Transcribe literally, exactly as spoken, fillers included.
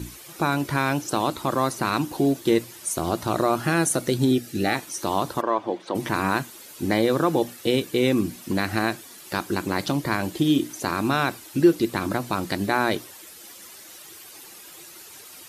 ฟังทางสทรสามภูเก็ตสทรห้าสัตหีบและสทรหกสงขลาในระบบ เอ เอ็ม นะฮะกับหลากหลายช่องทางที่สามารถเลือกติดตามรับฟังกันได้